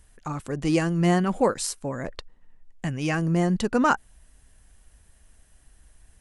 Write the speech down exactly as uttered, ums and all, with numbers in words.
offered the young men a horse for it, and the young men took him up.